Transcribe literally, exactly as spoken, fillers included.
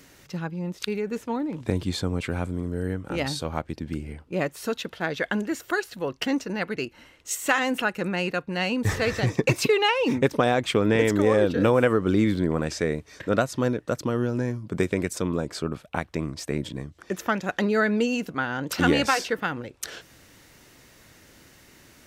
to have you in studio this morning. Thank you so much for having me, Miriam. I'm yeah. so happy to be here. Yeah, it's such a pleasure. And this, first of all, Clinton Neverty sounds like a made-up name. It's your name. It's my actual name. Yeah, no one ever believes me when I say no. That's my that's my real name, but they think it's some like sort of acting stage name. It's fantastic. And you're a Meath man. Tell yes. me about your family.